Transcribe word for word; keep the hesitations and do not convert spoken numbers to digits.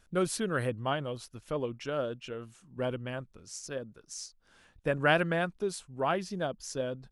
No sooner had Minos, the fellow judge of Rhadamanthus, said this, than Rhadamanthus, rising up, said,